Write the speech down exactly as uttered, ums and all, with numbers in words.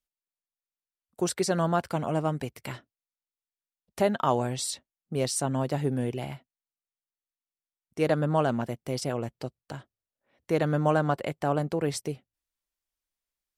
Kuski sanoo matkan olevan pitkä. Ten hours, mies sanoo ja hymyilee. Tiedämme molemmat, ettei se ole totta. Tiedämme molemmat, että olen turisti.